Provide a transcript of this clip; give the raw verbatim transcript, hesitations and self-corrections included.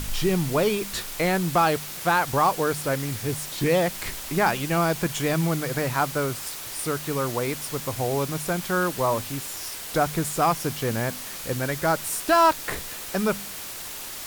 gym weight. And by fat bratwurst, I mean his chick. Yeah, you know, at the gym when they have those circular weights with the hole in the center? Well, he stuck his sausage in it, and then it got stuck, and the